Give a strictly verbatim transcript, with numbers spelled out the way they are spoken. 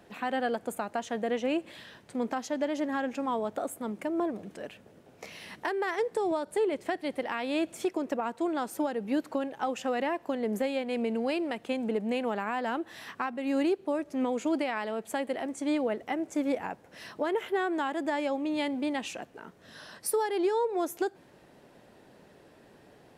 الحرارة ل تسعة عشر درجة، ثمانية عشر درجة نهار الجمعة وطقسنا مكمل ممطر. أما أنتم وطيلة فترة الأعياد فيكم تبعتوا لنا صور بيوتكم أو شوارعكم المزينة من وين ما كان بلبنان والعالم عبر يو ريبورت الموجودة على ويب سايت الام تي في والام تي في اب، ونحن بنعرضها يوميا بنشرتنا. صور اليوم وصلت